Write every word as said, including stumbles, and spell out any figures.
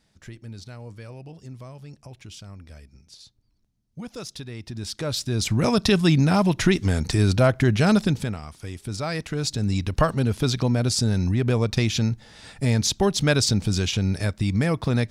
Treatment is now available involving ultrasound guidance. With us today to discuss this relatively novel treatment is Doctor Jonathan Finoff, a physiatrist in the Department of Physical Medicine and Rehabilitation and sports medicine physician at the Mayo Clinic